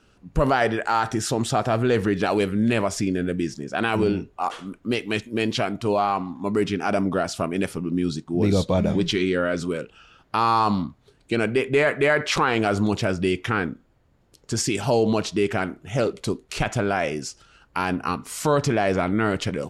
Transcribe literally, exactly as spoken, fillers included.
provided artists some sort of leverage that we've never seen in the business. And I will mm. uh, make me- mention to um, my brethren Adam Grass from Ineffable Music, who was, which you hear as well. Um, you know, they, they're, they're trying as much as they can to see how much they can help to catalyze and um, fertilize and nurture the